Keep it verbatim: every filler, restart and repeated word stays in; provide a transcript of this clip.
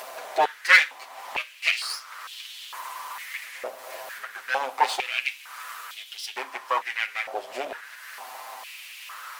Mengenal persoalan ini, si Presiden Tipe Binan Marcos juga